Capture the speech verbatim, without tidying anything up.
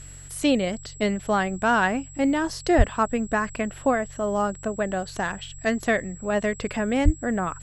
seen it in flying by, and now stood hopping back and forth along the window sash, uncertain whether to come in or not.